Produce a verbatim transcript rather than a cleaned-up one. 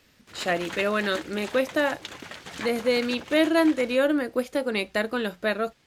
Yari. Pero bueno, me cuesta, desde mi perra anterior me cuesta conectar con los perros